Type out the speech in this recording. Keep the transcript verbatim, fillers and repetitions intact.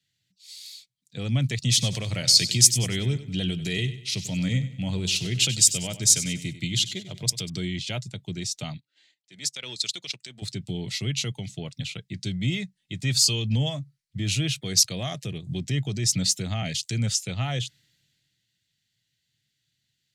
Елемент технічного прогресу, який створили для людей, щоб вони могли швидше діставатися, не йти пішки, а просто доїжджати та кудись там. Тобі створили цю штуку, щоб ти був, типу, швидше і комфортніше. І тобі, і ти все одно біжиш по ескалатору, бо ти кудись не встигаєш. Ти не встигаєш.